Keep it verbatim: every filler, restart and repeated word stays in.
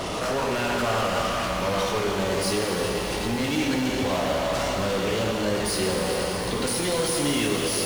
Проворная мама, малохольное дело, невинно не пара, мое бренное тело. Кто-то смело смеется,